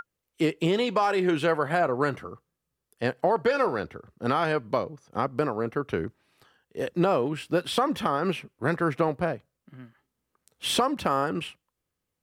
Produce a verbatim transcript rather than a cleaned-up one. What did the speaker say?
anybody who's ever had a renter and, or been a renter, and I have both, I've been a renter too, it knows that sometimes renters don't pay. Mm-hmm. Sometimes